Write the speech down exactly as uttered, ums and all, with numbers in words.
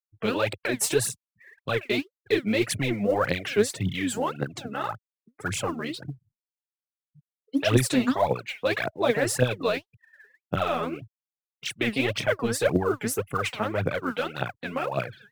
but like it's just like it, it makes me more anxious to use one than to not for some reason. At least in college. Like like I said, like um making a checklist at work is the first time I've ever done that in my life.